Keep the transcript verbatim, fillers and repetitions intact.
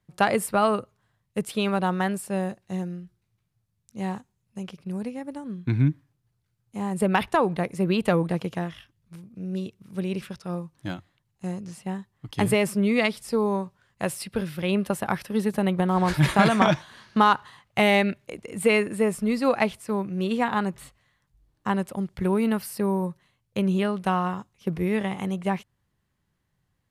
Dat is wel hetgeen wat mensen, um, ja, denk ik, nodig hebben dan. Mm-hmm. Ja, en zij merkt dat ook. Dat, zij weet dat ook, dat ik haar mee, volledig vertrouw. Ja. Uh, dus ja. Okay. En zij is nu echt zo... Ja, super vreemd dat ze achter u zit en ik ben allemaal aan het vertellen. maar maar um, zij, zij is nu zo echt zo mega aan het, aan het ontplooien of zo in heel dat gebeuren. En ik dacht...